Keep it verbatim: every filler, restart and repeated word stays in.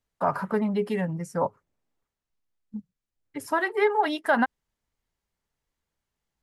が確認できるんですよ。で、それでもういいかな